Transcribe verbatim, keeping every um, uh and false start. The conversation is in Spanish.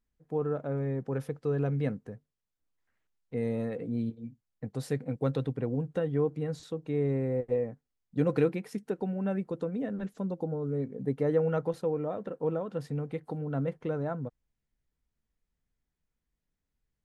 por, eh, por efecto del ambiente. Eh, y entonces, en cuanto a tu pregunta, yo pienso que eh, yo no creo que exista como una dicotomía en el fondo, como de, de que haya una cosa o la otra, o la otra, sino que es como una mezcla de ambas.